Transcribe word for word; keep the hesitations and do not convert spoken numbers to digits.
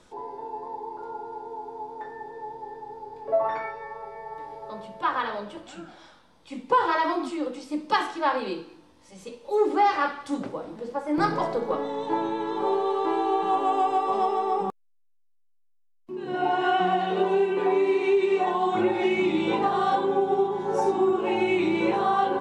Quand tu pars à l'aventure, tu, tu pars à l'aventure, tu sais pas ce qui va arriver. C'est ouvert à tout, quoi. Il peut se passer n'importe quoi.